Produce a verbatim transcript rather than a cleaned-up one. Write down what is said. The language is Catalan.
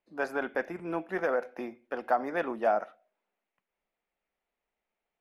Des del petit nucli de Bertí, pel camí de l'Ullar.